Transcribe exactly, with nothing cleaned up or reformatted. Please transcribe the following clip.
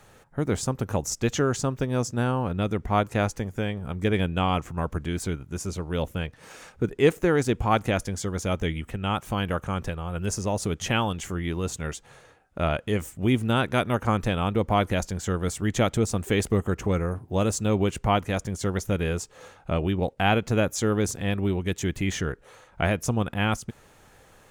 I heard there's something called Stitcher or something else now, another podcasting thing. I'm getting a nod from our producer that this is a real thing. But if there is a podcasting service out there you cannot find our content on, and this is also a challenge for you listeners, uh, if we've not gotten our content onto a podcasting service, reach out to us on Facebook or Twitter. Let us know which podcasting service that is. Uh, we will add it to that service, and we will get you a T-shirt. I had someone ask me,